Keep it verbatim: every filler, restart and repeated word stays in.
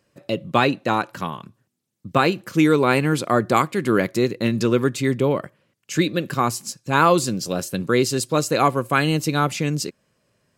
at Byte dot com. Byte clear liners are doctor-directed and delivered to your door. Treatment costs thousands less than braces, plus they offer financing options.